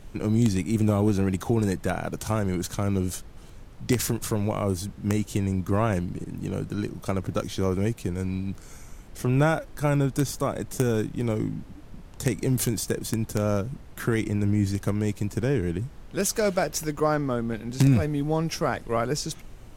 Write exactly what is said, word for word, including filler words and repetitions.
no music, even though I wasn't really calling it that at the time. It was kind of different from what I was making in grime, you know, the little kind of production I was making. And from that kind of just started to, you know, take infant steps into creating the music I'm making today, really. Let's go back to the grime moment and just mm. play me one track, right? Let's just